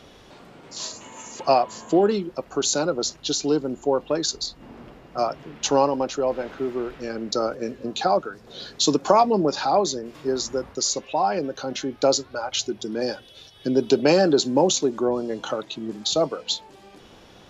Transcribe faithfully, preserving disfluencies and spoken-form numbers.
Uh, forty percent of us just live in four places. Uh, Toronto, Montreal, Vancouver, and, uh, and, and Calgary. So the problem with housing is that the supply in the country doesn't match the demand. And the demand is mostly growing in car commuting suburbs.